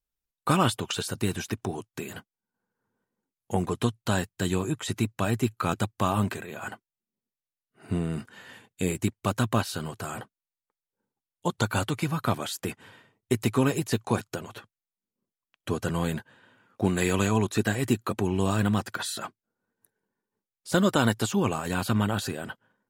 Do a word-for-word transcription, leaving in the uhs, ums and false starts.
Kalastuksesta tietysti puhuttiin. Onko totta, että jo yksi tippa etikkaa tappaa ankeriaan? Hmm, ei tippa tapa, sanotaan. Ottakaa toki vakavasti, ettekö ole itse koettanut. Tuota noin, kun ei ole ollut sitä etikkapulloa aina matkassa. Sanotaan, että suola ajaa saman asian,